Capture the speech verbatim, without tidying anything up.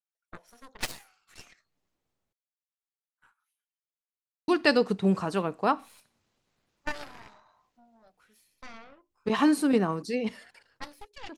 없어서 그래. 죽을 때도 그 돈 가져갈 거야? 어, 글쎄. 왜 한숨이 나오지? 아니, 솔직히